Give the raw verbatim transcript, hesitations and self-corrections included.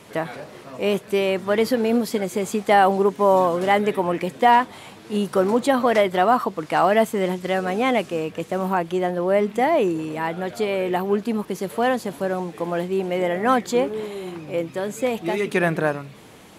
Este, por eso mismo se necesita un grupo grande como el que está y con muchas horas de trabajo, porque ahora hace de las tres de la mañana que, que estamos aquí dando vuelta y anoche los últimos que se fueron, se fueron como les di media de la noche. Entonces, ¿y hoy a qué hora entraron?